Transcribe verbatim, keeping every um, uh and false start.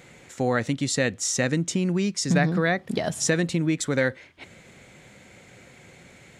for, I think you said seventeen weeks. Is mm-hmm. that correct? Yes. seventeen weeks where they're